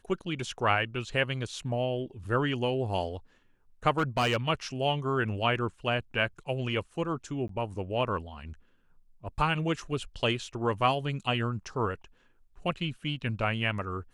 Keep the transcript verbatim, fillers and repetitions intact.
quickly described as having a small, very low hull, covered by a much longer and wider flat deck only a foot or two above the waterline, upon which was placed a revolving iron turret, twenty feet in diameter